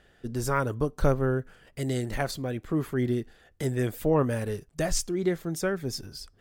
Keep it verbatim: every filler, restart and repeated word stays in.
design a book cover, and then have somebody proofread it and then format it. That's three different services.